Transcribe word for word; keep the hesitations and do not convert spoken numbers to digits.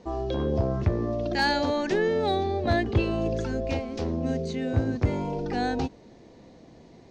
タオルを巻きつけ夢中で髪